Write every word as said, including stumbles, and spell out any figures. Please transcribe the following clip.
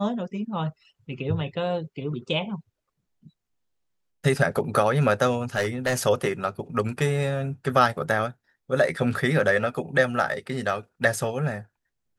mới nổi tiếng thôi. Thì kiểu mày có kiểu bị chán không? Thi thoảng cũng có, nhưng mà tao thấy đa số thì nó cũng đúng cái cái vibe của tao ấy. Với lại không khí ở đấy nó cũng đem lại cái gì đó, đa số là